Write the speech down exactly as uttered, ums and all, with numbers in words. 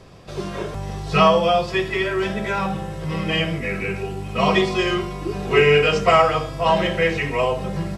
So I'll sit here in the garden in my little naughty suit, with a sparrow on my fishing rod,